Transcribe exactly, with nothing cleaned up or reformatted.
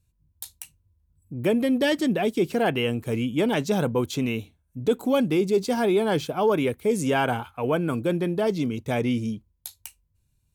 Gandun dajin da ake kira da Yankari yana jihar Bauchi ne. Duk wanda ya je jihar yana sha'awar ya kai ziyara a wannan gandun daji mai tarihi.